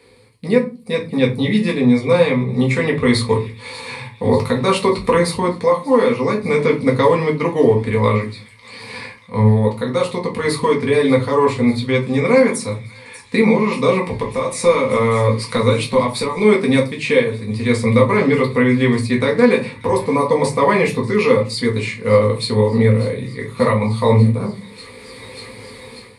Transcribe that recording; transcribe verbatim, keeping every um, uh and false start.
Нет, нет, нет, не видели, не знаем, ничего не происходит. Вот. Когда что-то происходит плохое, желательно это на кого-нибудь другого переложить. Вот. Когда что-то происходит реально хорошее, но тебе это не нравится, ты можешь даже попытаться э, сказать, что а все равно это не отвечает интересам добра, мира, справедливости и так далее, просто на том основании, что ты же светоч э, всего мира и храма на холме, да?